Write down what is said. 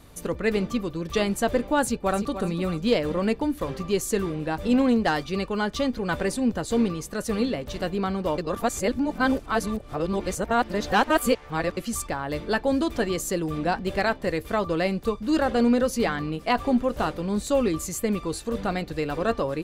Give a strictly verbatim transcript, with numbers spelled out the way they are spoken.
Preventivo d'urgenza per quasi quarantotto milioni di euro nei confronti di Esselunga, in un'indagine con al centro una presunta somministrazione illecita di manodopera fiscale. La condotta di Esselunga, di carattere fraudolento, dura da numerosi anni e ha comportato non solo il sistemico sfruttamento dei lavoratori,